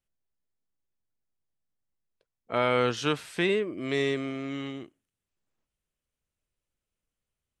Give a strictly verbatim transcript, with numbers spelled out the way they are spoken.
Euh, je fais, mais hum,